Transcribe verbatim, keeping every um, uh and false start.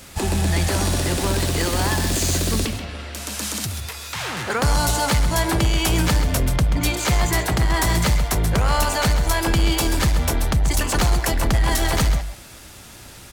найдем любовь и ласку. Розовый фламинго, нельзя загнать. Розовый фламинго, здесь танцевал когда-то.